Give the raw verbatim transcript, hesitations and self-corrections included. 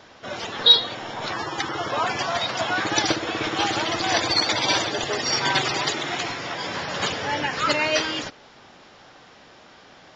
Anak Grace.